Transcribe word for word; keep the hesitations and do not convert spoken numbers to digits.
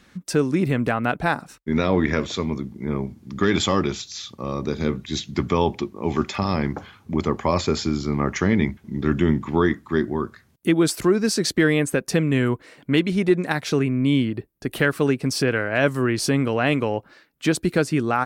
to lead him down that path. Now we have some of the you know greatest artists uh, that have just developed over time with our processes and our training. They're doing great, great work. It was through this experience that Tim knew maybe he didn't actually need to carefully consider every single angle just because he lacked